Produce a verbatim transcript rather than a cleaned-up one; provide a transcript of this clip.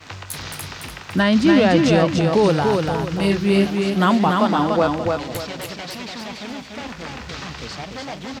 Nigeria ji ọkpụ goolu atọ merie na mgbakọ na mwepụ.